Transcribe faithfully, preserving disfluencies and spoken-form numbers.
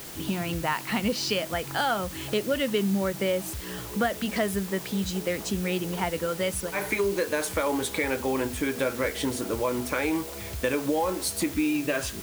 hearing that kind of shit, like, oh, it would have been more this, but because of the P G thirteen rating, we had to go this way. I feel that this film is kind of going in two directions at the one time, that it wants to be this